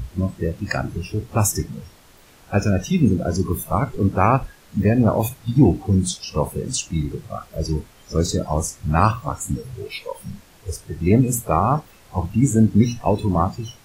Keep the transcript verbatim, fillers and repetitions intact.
noch der gigantische Plastikmüll. Alternativen sind also gefragt und da werden ja oft Biokunststoffe ins Spiel gebracht, also solche aus nachwachsenden Rohstoffen. Das Problem ist da, auch die sind nicht automatisch